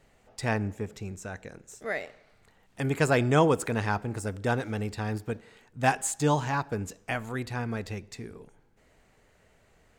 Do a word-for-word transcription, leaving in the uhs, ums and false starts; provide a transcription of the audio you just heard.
ten, fifteen seconds. Right. And because I know what's going to happen because I've done it many times, but that still happens every time I take two.